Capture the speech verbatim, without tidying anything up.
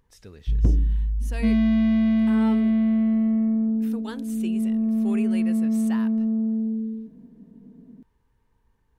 It's delicious. So, um, for one season, forty litres of sap.